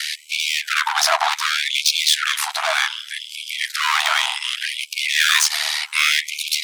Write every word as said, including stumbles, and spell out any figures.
y lo comencé a punto de Lichis, la futura del, del director y, y, y, y, y, y, y, y, y, y